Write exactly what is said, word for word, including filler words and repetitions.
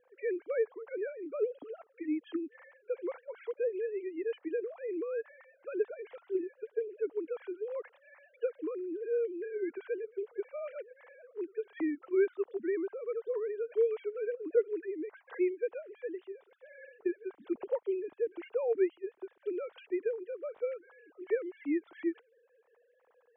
Kennt weiß man kann ja einen Ball auch mal abgrätschen. Das macht auch Schotter in der Regel jeder Spieler nur einmal, weil es einfach so ist, dass der Untergrund dafür sorgt, dass man äh, eine erhöhte Verletzungsgefahr hat. Und das viel größere Problem ist aber das organisatorische, weil der Untergrund eben extrem wetteranfällig ist. Ist es zu trocken, ist er zu staubig, ist es zu nass, steht er unter Wasser und wir haben viel zu viel